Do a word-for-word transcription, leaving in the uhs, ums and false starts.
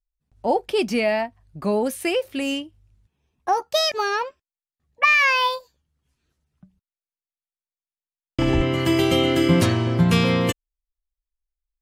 Okay, dear. Go safely. Okay, Mom. Bye.